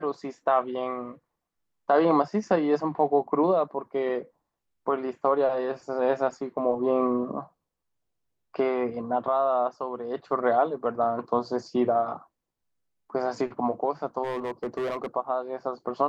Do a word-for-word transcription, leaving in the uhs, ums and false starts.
pero sí está bien, está bien maciza y es un poco cruda porque pues la historia es, es así como bien que narrada sobre hechos reales, ¿verdad? Entonces sí da pues así como cosa todo lo que tuvieron que pasar esas personas.